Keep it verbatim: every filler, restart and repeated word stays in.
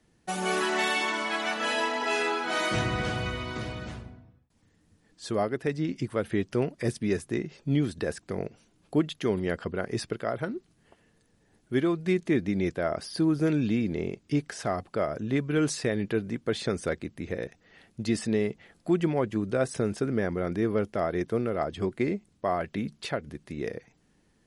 ਸਵਾਗਤ ਹੈ ਜੀ ਇੱਕ ਵਾਰ ਫਿਰ ਤੋਂ ਐਸ ਬੀ ਐਸ ਦੇ ਨਿਊਜ਼ ਡੈਸਕ ਤੋਂ। ਕੁਝ ਚੋਣਵੀਆਂ ਖਬਰਾਂ ਇਸ ਪ੍ਰਕਾਰ ਹਨ। ਵਿਰੋਧੀ ਧਿਰ ਦੀ ਨੇਤਾ ਸੂਜ਼ਨ ਲੀ ਨੇ ਇੱਕ ਸਾਬਕਾ ਲਿਬਰਲ ਸੈਨੇਟਰ ਦੀ ਪ੍ਰਸ਼ੰਸਾ ਕੀਤੀ ਹੈ, ਜਿਸ ਨੇ ਕੁਝ ਮੌਜੂਦਾ ਸੰਸਦ ਮੈਂਬਰਾਂ ਦੇ ਵਰਤਾਰੇ ਤੋਂ ਨਾਰਾਜ਼ ਹੋ ਕੇ ਪਾਰਟੀ ਛੱਡ ਦਿੱਤੀ ਹੈ।